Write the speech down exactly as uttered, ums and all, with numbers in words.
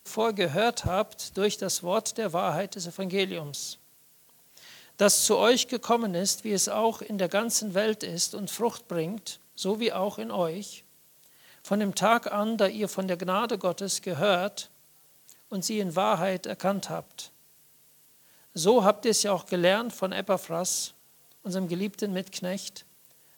vorgehört habt durch das Wort der Wahrheit des Evangeliums, das zu euch gekommen ist, wie es auch in der ganzen Welt ist und Frucht bringt, so wie auch in euch, von dem Tag an, da ihr von der Gnade Gottes gehört und sie in Wahrheit erkannt habt. So habt ihr es ja auch gelernt von Epaphras, unserem geliebten Mitknecht,